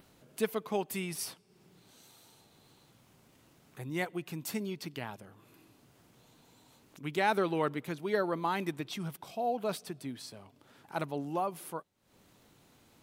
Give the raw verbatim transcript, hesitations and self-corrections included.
difficulties, and yet we continue to gather. We gather, Lord, because we are reminded that you have called us to do so out of a love for us.